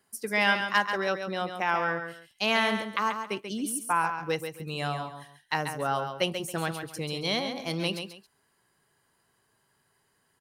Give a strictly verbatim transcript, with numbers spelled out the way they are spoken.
Instagram at The Real Camille Cower and at The E Spot with Camille as well. Thank you so much for tuning in, and make